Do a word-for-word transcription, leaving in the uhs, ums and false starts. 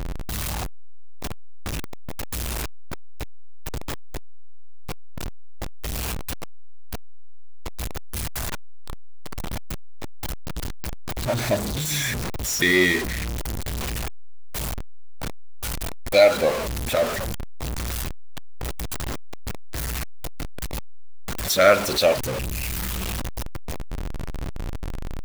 Sì, certo, certo, certo, certo.